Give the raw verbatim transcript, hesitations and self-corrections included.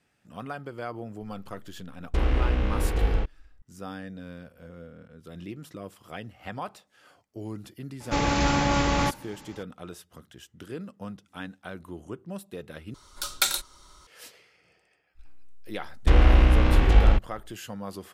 Eine Online-Bewerbung, wo man praktisch in eine Online-Maske seine, äh, seinen Lebenslauf reinhämmert. Und in dieser Maske steht dann alles praktisch drin und ein Algorithmus, der dahin... Ja, der sortiert dann praktisch schon mal so